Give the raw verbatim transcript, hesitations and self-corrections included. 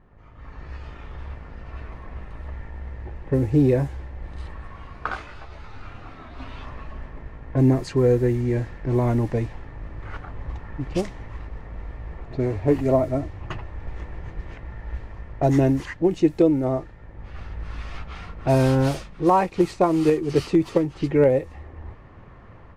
from here, and that's where the, uh, the line will be. Okay, so I hope you like that. And then once you've done that, uh, lightly sand it with a two twenty grit,